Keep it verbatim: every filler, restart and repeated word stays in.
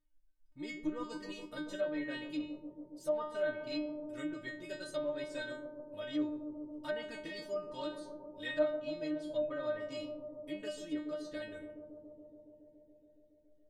మీ పురోగతిని అంచనా వేయడానికి సంవత్సరానికి రెండు వ్యక్తిగత సమావేశాలు మరియు అనేక టెలిఫోన్ కాల్స్ లేదా ఈమెయిల్స్ పంపడం అనేది ఇండస్ట్రీ యొక్క స్టాండర్డ్.